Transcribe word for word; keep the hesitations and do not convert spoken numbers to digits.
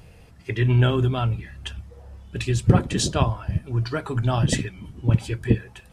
He didn't know the man yet, but his practiced eye would recognize him when he appeared.